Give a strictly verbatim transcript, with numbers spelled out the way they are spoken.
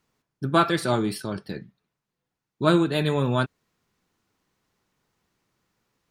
The butter's always salted. Why would anyone want